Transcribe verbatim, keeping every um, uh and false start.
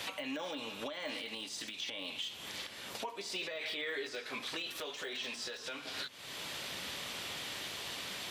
and knowing when it needs to be changed. What we see back here is a complete filtration system.